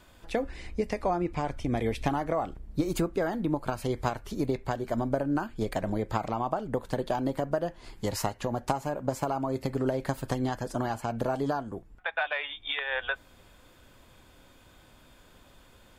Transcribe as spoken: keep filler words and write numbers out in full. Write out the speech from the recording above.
የተቃዋሚ ፓርቲ መሪዎች ተናግረዋል። የኢትዮጵያውያን ዲሞክራሲያዊ ፓርቲ ኢዴፓ ሊቀመንበርና የቀድሞ የፓርላማ አባል ዶክተር ጫኔ ከበደ የእርሳቸው መታሰር በሰላማዊ ትግሉ ላይ ከፍተኛ ተጽዕኖ ያሳድራል ይላሉ።